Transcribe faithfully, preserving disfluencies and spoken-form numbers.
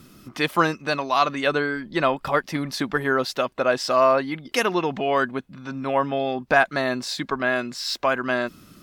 different than a lot of the other, you know, cartoon superhero stuff that I saw. You'd get a little bored with the normal Batman, Superman, Spider-Man.